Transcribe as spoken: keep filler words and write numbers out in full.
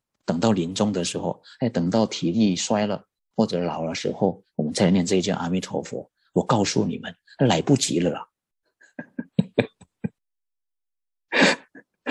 等到临终的时候，哎，等到体力衰了或者老的时候，我们再来念这一句阿弥陀佛。我告诉你们，来不及了啦。